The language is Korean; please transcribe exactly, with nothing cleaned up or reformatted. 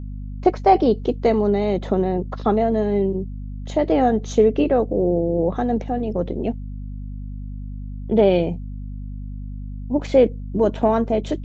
특색이 있기 때문에 저는 가면은 최대한 즐기려고 하는 편이거든요. 네. 혹시 뭐 저한테 추